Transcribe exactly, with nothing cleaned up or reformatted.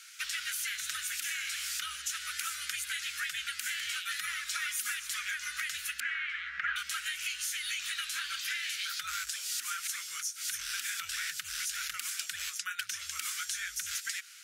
From the L O N, we stack a lot of bars, man, and drop a lot of gems.